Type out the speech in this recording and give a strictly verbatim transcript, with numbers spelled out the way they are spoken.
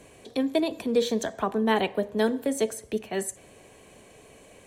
Infinite conditions are problematic with known physics because